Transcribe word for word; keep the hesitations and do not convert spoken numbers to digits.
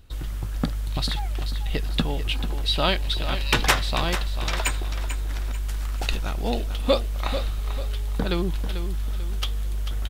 Must have, must have hit the torch. So, I'm just going to have to go outside. Get that wall. Hello. Hello.